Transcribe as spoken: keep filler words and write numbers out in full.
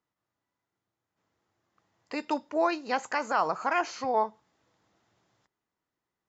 ты тупой я сказала хорошо